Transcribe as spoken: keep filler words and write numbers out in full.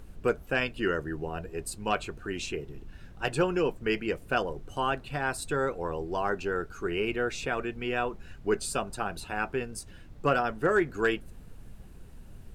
But thank you, everyone. It's much appreciated. I don't know if maybe a fellow podcaster or a larger creator shouted me out, which sometimes happens, but I'm very grateful